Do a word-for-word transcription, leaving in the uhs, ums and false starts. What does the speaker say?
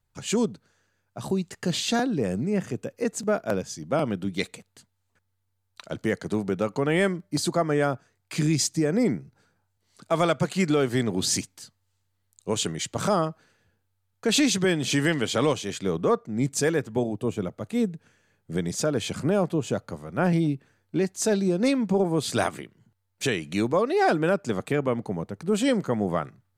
חשוד, אך הוא התקשה להניח את האצבע על הסיבה המדויקת. על פי הכתוב בדרכוניהם, עיסוקם היה קריסטיאנין, אבל הפקיד לא הבין רוסית. ראש המשפחה, קשיש בן שבעים ושלוש יש להודות, ניצל את בורותו של הפקיד, וניסה לשכנע אותו שהכוונה היא לצליינים פרובוסלבים, שהגיעו באונייה על מנת לבקר במקומות הקדושים כמובן.